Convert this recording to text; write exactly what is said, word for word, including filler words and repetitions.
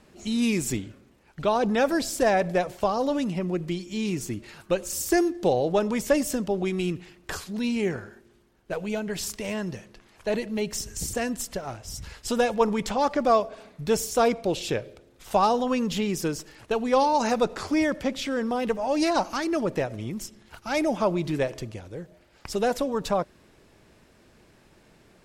easy. God never said that following him would be easy. But simple, when we say simple, we mean clear, that we understand it, that it makes sense to us. So that when we talk about discipleship, following Jesus, that we all have a clear picture in mind of, oh yeah, I know what that means. I know how we do that together. So that's what we're talking about.